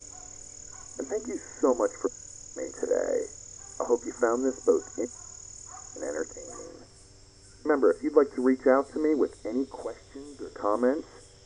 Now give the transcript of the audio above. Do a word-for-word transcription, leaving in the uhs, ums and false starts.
And thank you so much for me today. I hope you found this both interesting and entertaining. Remember, if you'd like to reach out to me with any questions or comments,